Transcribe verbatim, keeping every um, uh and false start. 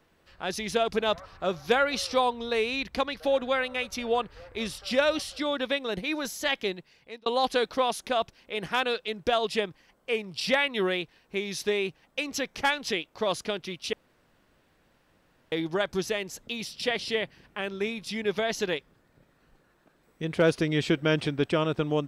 as he's opened up a very strong lead. Coming forward wearing eighty-one is Joe Stewart of England. He was second in the Lotto Cross Cup in Hainaut in Belgium in January. He's the inter-county cross-country champion. He represents East Cheshire and Leeds University. Interesting, you should mention that Jonathan won